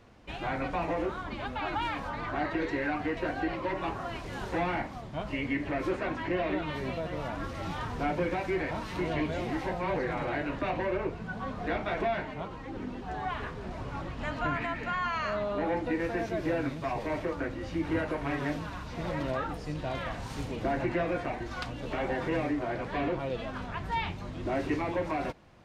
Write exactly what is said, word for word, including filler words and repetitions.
来，我放好了。来，叫一个人去吃金光嘛，乖，钱银出来再送一票哩。来，买卡紧嘞，去收钱，放好回来，来，两百块了，两百块。两百，两百。我讲今天这四票两百，高兴，但是四票总买钱。今天来一千打卡，来，这票再送，来五票哩，来两百了。来，起码讲嘛。